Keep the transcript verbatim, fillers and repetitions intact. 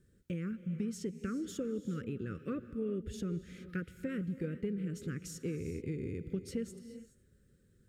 er visse dagsordner eller opråb, som retfærdiggør den her slags øh, øh, protest.